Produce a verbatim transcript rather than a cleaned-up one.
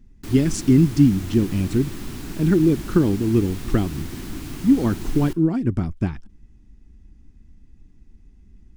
"Yes, indeed," Jill answered, and her lip curled a little proudly. "You are quite right about that."